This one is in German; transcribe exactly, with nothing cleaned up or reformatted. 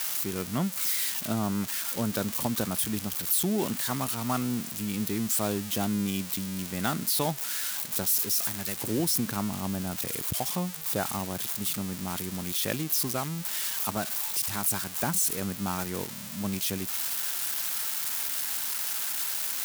wieder, ne? Ähm, und dann kommt er natürlich noch dazu ein Kameramann, wie in dem Fall Gianni Di Venanzo. Das ist einer der großen Kameramänner der Epoche. Der arbeitet nicht nur mit Mario Monicelli zusammen, aber die Tatsache, dass er mit Mario Monicelli